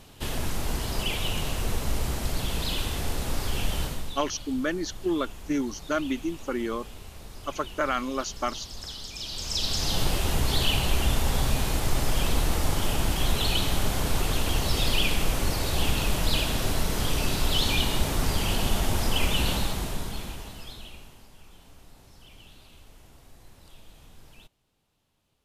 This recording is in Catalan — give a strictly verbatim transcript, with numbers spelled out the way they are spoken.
Els convenis col·lectius d'àmbit inferior afectaran les parts